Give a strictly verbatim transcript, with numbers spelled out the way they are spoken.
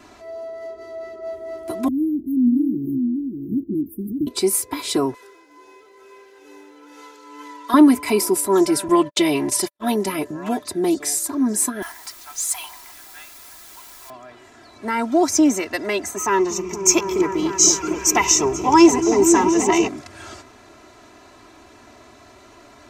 But why aren't there more? What makes these beaches special? I'm with coastal scientist Rod Jones to find out what makes some sand sing. Now, what is it that makes the sand at a particular beach special? Why isn't all sand the same?